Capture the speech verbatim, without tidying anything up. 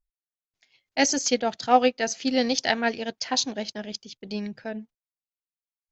Es ist jedoch traurig, dass viele nicht einmal ihre Taschenrechner richtig bedienen können.